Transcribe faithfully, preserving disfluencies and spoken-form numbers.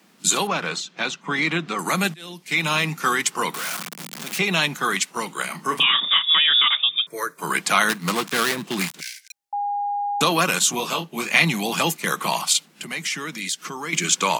Zoetis has created the Remedill Canine Courage Program. The Canine Courage Program provides support for retired military and police. Zoetis will help with annual health care costs to make sure these courageous dogs